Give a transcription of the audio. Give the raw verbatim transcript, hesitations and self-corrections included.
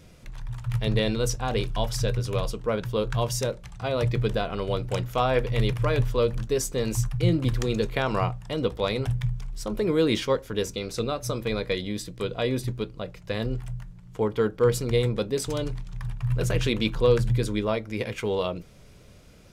And then let's add a offset as well. So private float offset, I like to put that on a one point five, and a private float distance in between the camera and the plane. Something really short for this game, so not something like I used to put. I used to put like ten for third person game, but this one, let's actually be close because we like the actual um,